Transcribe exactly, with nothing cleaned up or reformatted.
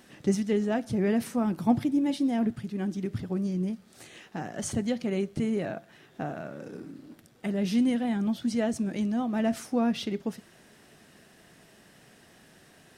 Les Yeux d'Elsa, qui a eu à la fois un grand prix d'imaginaire, le prix du lundi, le prix Rosny est né. Euh, c'est-à-dire qu'elle a été, euh, euh, elle a généré un enthousiasme énorme à la fois chez les professeurs.